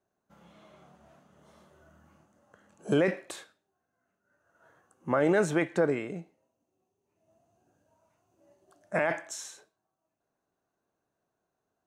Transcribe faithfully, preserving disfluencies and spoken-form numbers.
Let minus vector A acts